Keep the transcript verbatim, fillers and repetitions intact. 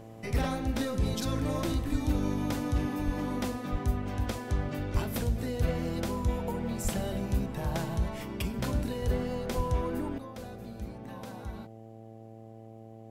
È grande ogni giorno di più. Affronteremo ogni salita che incontreremo lungo la vita.